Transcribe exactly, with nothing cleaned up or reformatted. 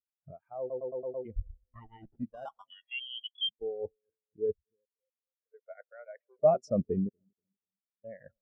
uh, how if people with their background actually thought something there.